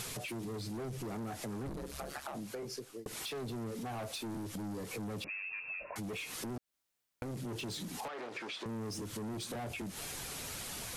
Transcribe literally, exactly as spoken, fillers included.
statute was lengthy. I'm not going to read it, but I'm basically changing it now to the uh, convention condition. Which is quite interesting is that the new statute